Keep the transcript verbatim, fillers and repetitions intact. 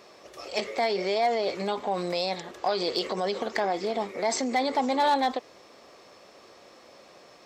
esta idea de no comer. Oye, y como dijo el caballero, le hacen daño también a la naturaleza.